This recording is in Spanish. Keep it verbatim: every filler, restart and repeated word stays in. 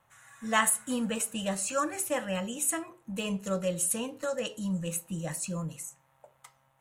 Las investigaciones se realizan dentro del Centro de Investigaciones.